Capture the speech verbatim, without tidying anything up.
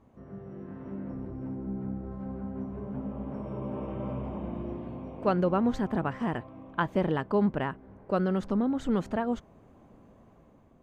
Cuando vamos a trabajar, a hacer la compra, cuando nos tomamos unos tragos